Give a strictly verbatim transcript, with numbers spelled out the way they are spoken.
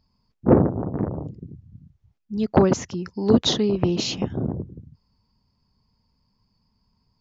никольский лучшие вещи